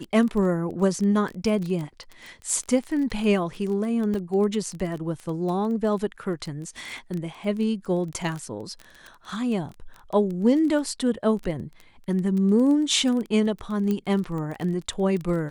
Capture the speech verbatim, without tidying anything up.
The emperor was not dead yet. Stiff and pale, he lay on the gorgeous bed with the long velvet curtains and the heavy gold tassels. High up, a window stood open, and the moon shone in upon the emperor and the toy bird.